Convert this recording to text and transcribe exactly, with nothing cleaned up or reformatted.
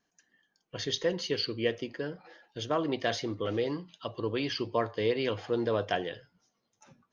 L'assistència soviètica es va limitar simplement a proveir suport aeri al front de batalla.